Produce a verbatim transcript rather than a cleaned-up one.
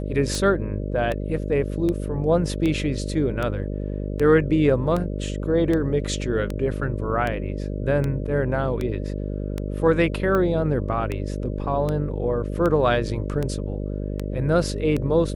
It is certain that if they flew from one species to another, there would be a much greater mixture of different varieties than there now is, for they carry on their bodies the pollen or fertilizing principle, and thus aid most